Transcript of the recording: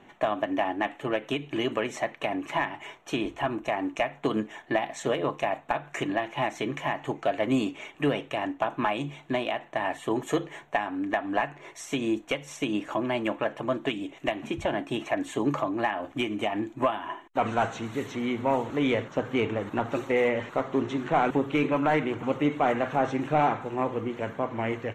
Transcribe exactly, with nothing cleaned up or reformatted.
ต่อบรรดานักธุรกิจหรือบริษัทการค้าที่ทำการกักตุนและสวยโอกาสปรับขึ้นราคาสินค้าทุกกรณีด้วยการปรับไหมในอัตราสูงสุดตามดำรัสสี่ร้อยเจ็ดสิบสี่ของนายกรัฐมนตรีดังที่เจ้าหน้าที่ขั้นสูงของลาวยืนยันว่าดำรัสสี่ร้อยเจ็ดสิบสี่เว้าละเอียดชัดเจนเลยนับตั้งแต่กักตุนสินค้าผู้เก็งกำไรนี่ปกติไปราคาสินค้าของเฮาก็มีการปรับไหมแต่